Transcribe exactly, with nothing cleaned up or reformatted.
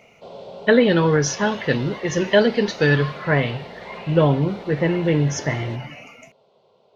Eleonora's falcon is an elegant bird of prey, long within wingspan.